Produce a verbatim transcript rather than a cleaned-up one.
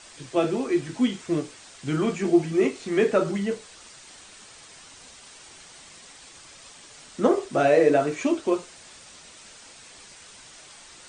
ils trouvent pas d'eau et du coup ils font de l'eau du robinet qu'ils mettent à bouillir. Non, bah elle arrive chaude quoi.